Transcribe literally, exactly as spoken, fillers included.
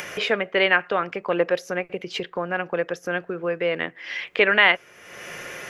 riesci a mettere in atto anche con le persone che ti circondano, con le persone a cui vuoi bene, che non è